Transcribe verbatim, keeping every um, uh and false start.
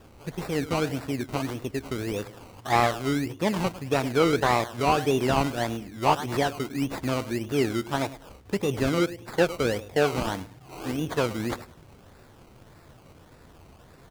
artificial intelligence in the content itu create. Uh, we don't have to then worry about what they learn and what exactly each node will do. We kind of put a generic software program in each of these